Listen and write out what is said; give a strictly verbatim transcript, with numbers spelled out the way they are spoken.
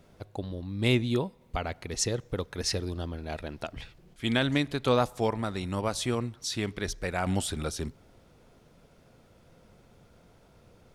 como medio para crecer, pero crecer de una manera rentable. Finalmente, toda forma de innovación siempre esperamos en las empresas